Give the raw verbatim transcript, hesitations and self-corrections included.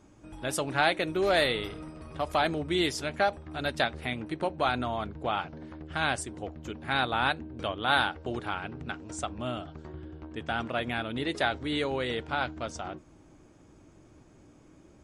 และส่งท้ายกันด้วย Top ไฟว์ Movies นะครับอาณาจักรแห่งพิภพวานอนกวาด ห้าสิบหกจุดห้า ล้านดอลลาร์ปูฐานหนังซัมเมอร์ติดตามรายงานเหล่านี้ได้จาก วี โอ เอ ภาคภาษา